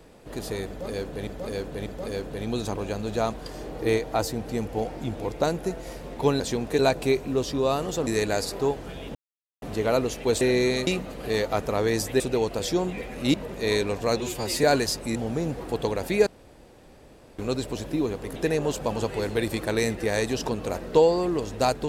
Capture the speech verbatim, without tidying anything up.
que se, eh, ven, eh, ven, eh, venimos desarrollando ya eh, hace un tiempo importante, con la acción que la que los ciudadanos de las llegar a los puestos y eh, a través de de votación y eh, los rasgos faciales y de momento fotografías, unos dispositivos que tenemos, vamos a poder verificar la identidad de ellos contra todos los datos